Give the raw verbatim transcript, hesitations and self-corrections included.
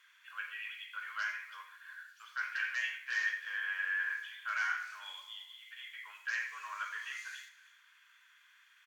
I Cavalieri di Vittorio Veneto. Sostanzialmente eh, ci saranno i libri che contengono la bellezza di